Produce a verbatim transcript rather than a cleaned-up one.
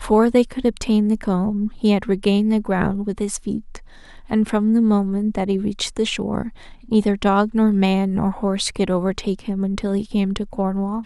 Before they could obtain the comb, he had regained the ground with his feet, and from the moment that he reached the shore, neither dog nor man nor horse could overtake him until he came to Cornwall.